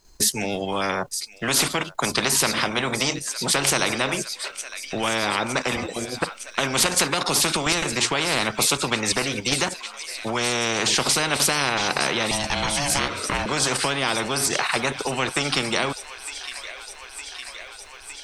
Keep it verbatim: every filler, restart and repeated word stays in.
اسمه آه، لوسيفر، كنت لسه محمله جديد، مسلسل اجنبي. وعم الم- المسلسل بقى قصته ويرد شويه، يعني قصته بالنسبه لي جديده، والشخصيه نفسها يعني جزء فاني على جزء حاجات اوفر ثينكينج قوي.